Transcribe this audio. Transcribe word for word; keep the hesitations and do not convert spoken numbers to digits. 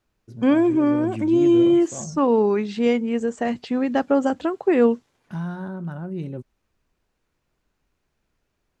Às vezes ela Uhum, divida, ela só. isso, higieniza certinho e dá pra usar tranquilo. Ah, maravilha.